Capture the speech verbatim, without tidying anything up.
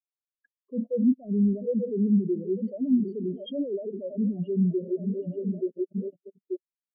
coproduit par le numéro disponible de Bruxelles, une solution est là pour la vie d'un jeune de